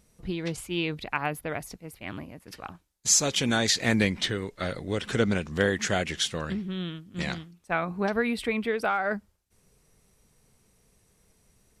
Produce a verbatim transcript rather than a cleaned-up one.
he received as the rest of his family is as well. Such a nice ending to uh, what could have been a very tragic story. Mm-hmm, mm-hmm. Yeah. So whoever you strangers are,